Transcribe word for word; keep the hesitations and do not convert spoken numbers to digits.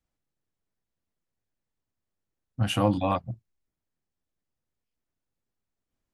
ما شاء الله.